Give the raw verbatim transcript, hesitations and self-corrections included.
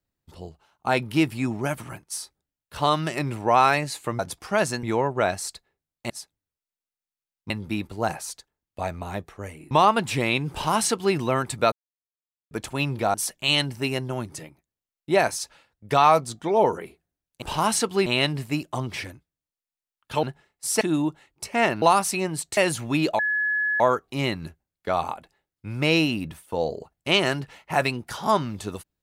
I give you reverence. Come and rise from God's presence, your rest, and be blessed by my praise. Mama Jane possibly learnt about between God's and the anointing. Yes, God's glory, possibly, and the unction. two ten Colossians says we are in God, made full, and having come to the